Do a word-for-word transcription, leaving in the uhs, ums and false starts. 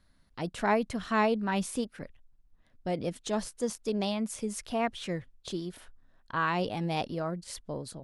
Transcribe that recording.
I tried to hide my secret, but if justice demands his capture, Chief, I am at your disposal.